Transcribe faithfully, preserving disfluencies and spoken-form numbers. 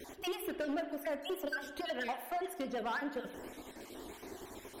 तीस सितंबर को सैंतीस राष्ट्रीय राइफल्स के जवान जो